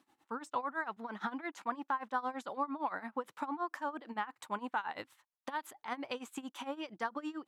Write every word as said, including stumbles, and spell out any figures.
First order of one hundred twenty-five dollars or more with promo code M A C twenty-five. That's M A C K W